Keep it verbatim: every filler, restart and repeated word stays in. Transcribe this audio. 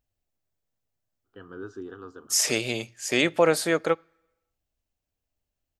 que en vez de seguir a los demás. Sí, sí, por eso yo creo